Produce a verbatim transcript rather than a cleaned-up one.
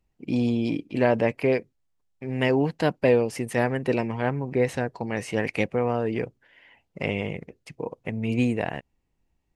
Y, y la verdad es que me gusta, pero sinceramente la mejor hamburguesa comercial que he probado yo, eh, tipo, en mi vida.